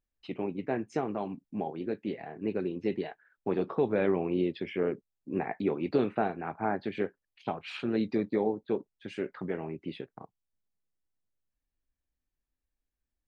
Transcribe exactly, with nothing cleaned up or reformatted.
体重一旦降到某一个点，那个临界点，我就特别容易就是哪有一顿饭，哪怕就是少吃了一丢丢，就就是特别容易低血糖。